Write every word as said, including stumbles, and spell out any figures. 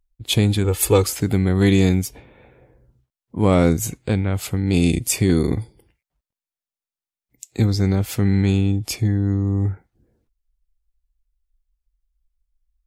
change of the flux through the meridians was enough for me to, it was enough for me to